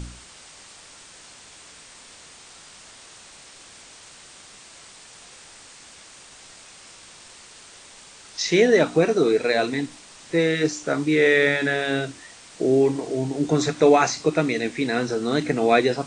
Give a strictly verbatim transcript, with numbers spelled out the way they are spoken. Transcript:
Sí, de acuerdo, y realmente es también eh, un, un- un concepto básico también en finanzas, ¿no? De que no vayas a